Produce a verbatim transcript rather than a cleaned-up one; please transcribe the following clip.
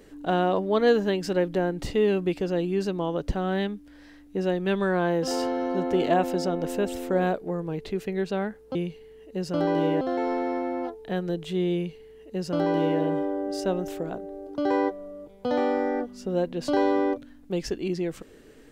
Uh, one of the things that I've done too, because I use them all the time, is I memorized that the F is on the fifth fret where my two fingers are. G is on the, uh, and the G is on the uh, seventh fret. So that just makes it easier for